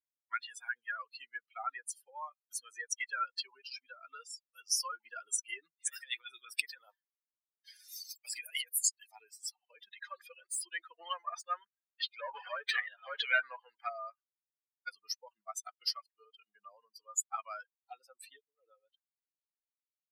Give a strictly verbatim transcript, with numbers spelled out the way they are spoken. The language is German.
manche sagen ja, okay, wir planen jetzt vor, beziehungsweise jetzt geht ja theoretisch wieder alles, also es soll wieder alles gehen. Ich weiß gar nicht, was, was geht denn ab? Was geht jetzt? Warte, ist es heute die Konferenz zu den Corona-Maßnahmen? Ich glaube, heute, heute werden noch ein paar, also besprochen, was abgeschafft wird im Genauen und sowas, aber alles am vierten oder was?